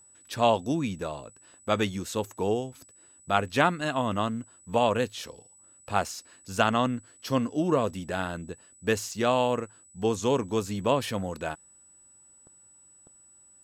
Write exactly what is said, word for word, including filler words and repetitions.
چاقویی داد و به یوسف گفت بر جمع آنان وارد شو. پس زنان چون او را دیدند بسیار بزرگ و زیبا شمردند.